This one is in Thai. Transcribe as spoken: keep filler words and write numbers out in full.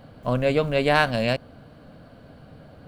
เอาเนื้อย่างเนื้อย่างอะไรเงี้ย